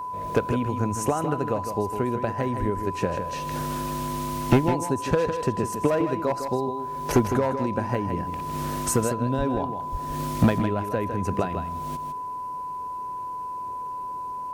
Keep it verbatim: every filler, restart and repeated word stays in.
that people can slander the gospel through the behaviour of the church. He wants the church to display the gospel through godly behaviour, so that no one may be left open to blame.